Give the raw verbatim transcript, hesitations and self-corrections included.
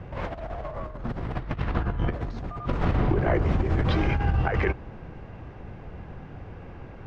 When I need energy, I can...